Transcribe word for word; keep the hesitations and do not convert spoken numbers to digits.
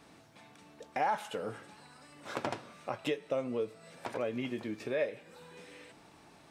after I get done with what I need to do today.